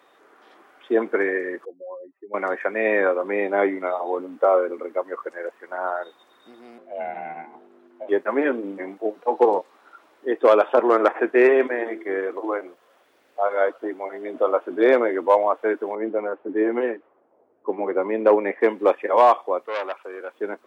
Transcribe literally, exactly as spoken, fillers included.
siempre, como hicimos en Avellaneda, también hay una voluntad del recambio generacional. Uh-huh. eh, y también un poco esto al hacerlo en la C T M, que Rubén haga este movimiento en la C T M, que podamos hacer este movimiento en la C T M, como que también da un ejemplo hacia abajo a todas las federaciones